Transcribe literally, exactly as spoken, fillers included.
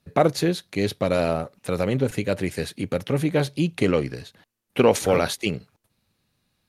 parches, que es para tratamiento de cicatrices hipertróficas y queloides. Trofolastin.